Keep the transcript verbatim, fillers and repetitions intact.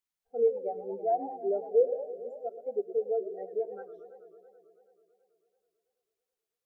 Première Guerre mondiale, leur rôle est d'escorter des convois de navires marchands.